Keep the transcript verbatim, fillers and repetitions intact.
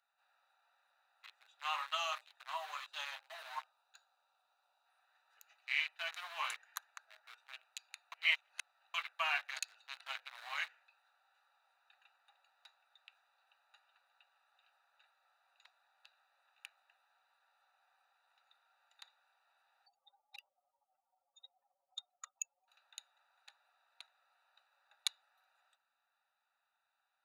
If it's not enough, you can always add more. But you can't take it away. After it's been, you can't put it back after it's been taken away.